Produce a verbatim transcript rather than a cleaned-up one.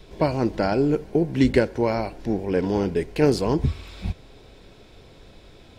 parentale obligatoire pour les moins de quinze ans.